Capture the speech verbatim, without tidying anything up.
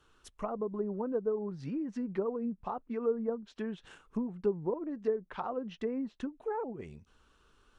It's probably one of those easygoing, popular youngsters who've devoted their college days to growing.